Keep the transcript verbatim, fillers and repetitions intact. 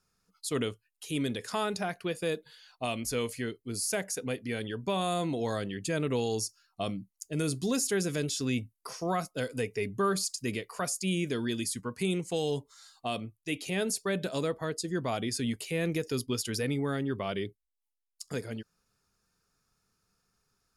sort of came into contact with it. Um, so if it was sex, it might be on your bum or on your genitals. Um, and those blisters eventually crust, like they burst, they get crusty, they're really super painful. Um, they can spread to other parts of your body. So you can get those blisters anywhere on your body, like on your